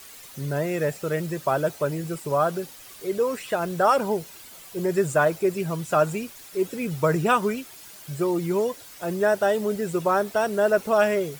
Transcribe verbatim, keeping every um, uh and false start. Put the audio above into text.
नएं रेस्टोरेंट जे पालक पनीर जो सुवादु एॾो शानदार हो। इन जे ज़ाइक़े जी हमसाज़ी एतिरी बढ़िया हुई, जो इहो अञा ताईं मुंहिंजी ज़ुबान तां न लथो आहे।